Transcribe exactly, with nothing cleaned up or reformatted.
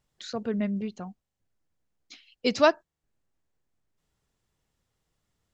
tous un peu le même but, hein. Et toi,